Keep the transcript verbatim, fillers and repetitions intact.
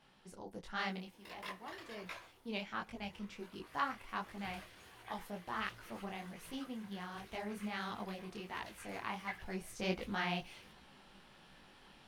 all the time. And if you've ever wondered, you know, how can I contribute back? How can I offer back for what I'm receiving here? There is now a way to do that. So I have posted my